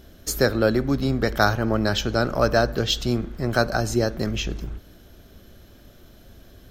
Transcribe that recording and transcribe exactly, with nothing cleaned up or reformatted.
استقلالی بودیم، به قهرمان نشدن عادت داشتیم، اینقدر اذیت نمی شدیم.